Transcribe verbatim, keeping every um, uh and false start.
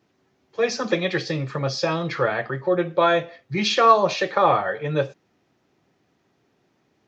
Play something interesting from a soundtrack recorded by Vishal Shekhar in the